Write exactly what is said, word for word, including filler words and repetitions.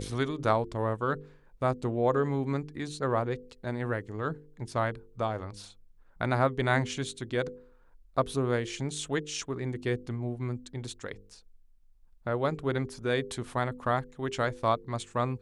There's little doubt, however, that the water movement is erratic and irregular inside the islands, and I have been anxious to get observations which will indicate the movement in the strait. I went with him today to find a crack which I thought must run